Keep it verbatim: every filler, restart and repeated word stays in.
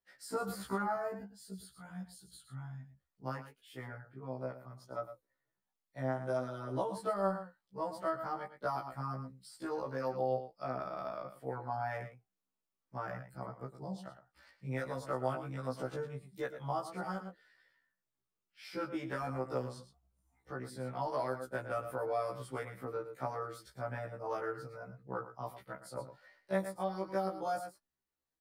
Subscribe, subscribe, subscribe, like, share, do all that fun stuff. And uh, Lone Star, Lone Star Comic dot com, still available uh, for my my comic book Lone Star. You can get Lone Star one, you can get Lone Star two, and you can get Monster Hunt. Should be done with those pretty soon. All the art's been done for a while, just waiting for the colors to come in and the letters, and then we're off to print. So thanks all, God bless.